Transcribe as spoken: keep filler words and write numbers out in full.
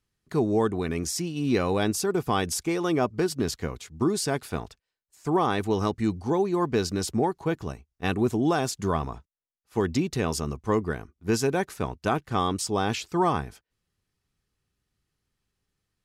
Award-winning C E O and certified scaling-up business coach Bruce Eckfeldt, Thrive will help you grow your business more quickly and with less drama. For details on the program, visit eckfeldt dot com slash thrive.